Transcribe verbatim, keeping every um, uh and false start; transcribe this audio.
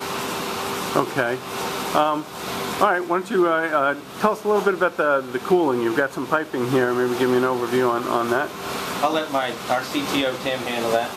Okay. Um, all right, why don't you uh, uh, tell us a little bit about the, the cooling. You've got some piping here. Maybe give me an overview on, on that. I'll let my our C T O Tim handle that.